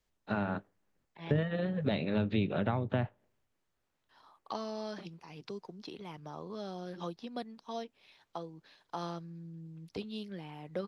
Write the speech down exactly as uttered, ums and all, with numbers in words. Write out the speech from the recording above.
À, À, thế bạn làm việc ở đâu ta? ờ, hiện tại thì tôi cũng chỉ làm ở ờ, Hồ Chí Minh thôi. Ừ, ờm, tuy nhiên là đôi